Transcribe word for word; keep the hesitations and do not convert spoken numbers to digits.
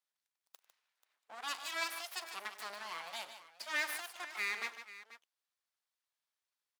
올해 일월 세션 개막전으로 열린 투어 스프 바하마